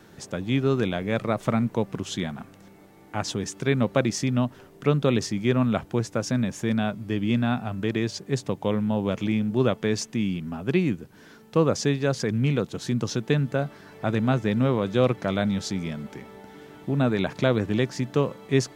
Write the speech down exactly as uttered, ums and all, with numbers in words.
estallido de la Guerra Franco-Prusiana. A su estreno parisino pronto le siguieron las puestas en escena de Viena, Amberes, Estocolmo, Berlín, Budapest y Madrid, todas ellas en mil ochocientos setenta, además de Nueva York al año siguiente. Una de las claves del éxito es